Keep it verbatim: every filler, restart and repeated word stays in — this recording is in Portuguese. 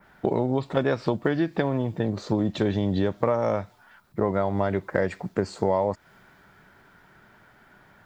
Pô, eu gostaria super de ter um Nintendo Switch hoje em dia pra jogar um Mario Kart com o pessoal.